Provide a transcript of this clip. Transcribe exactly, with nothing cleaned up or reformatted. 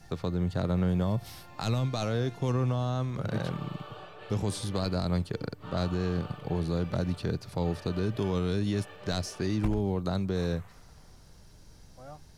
استفاده میکردن و اینا. الان برای کرونا هم به خصوص بعد الان که بعد اوضاع بدی که اتفاق افتاده دوباره یه دسته ای رو آوردن به